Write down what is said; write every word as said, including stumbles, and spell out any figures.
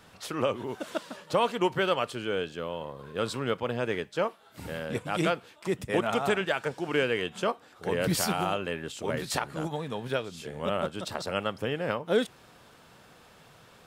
맞추려고 정확히 높이에다 맞춰줘야죠. 연습을 몇 번 해야 되겠죠? 예, 약간 옷 끝에를 약간 구부려야 되겠죠? 그래야 잘 내릴 수가 있습니다. 자꾸 구멍이 너무 작은데. 정말 아주 자상한 남편이네요. 아유.